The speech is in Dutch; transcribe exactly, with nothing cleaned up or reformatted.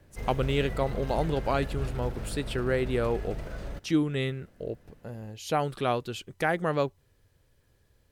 Abonneren kan onder andere op iTunes, maar ook op Stitcher Radio, op TuneIn, op uh, Soundcloud. Dus kijk maar welk